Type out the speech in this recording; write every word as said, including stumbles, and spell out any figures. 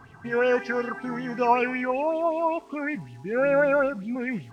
Вечер ты дает и бедный.